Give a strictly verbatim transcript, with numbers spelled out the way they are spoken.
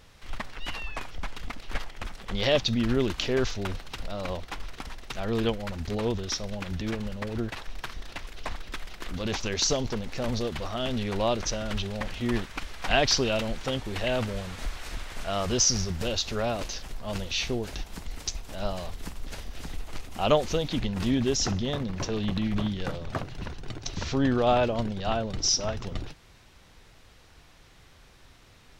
And you have to be really careful. Uh, I really don't want to blow this. I want to do them in order. But if there's something that comes up behind you, a lot of times you won't hear it. Actually, I don't think we have one. Uh, this is the best route on this short. Uh, I don't think you can do this again until you do the uh, free ride on the island cycling.